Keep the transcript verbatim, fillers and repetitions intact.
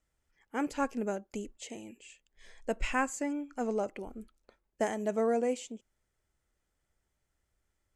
I'm talking about deep change. The passing of a loved one. The end of a relationship.